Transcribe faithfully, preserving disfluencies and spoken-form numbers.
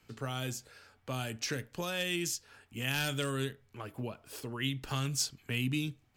surprised by trick plays. Yeah, there were like, what, three punts maybe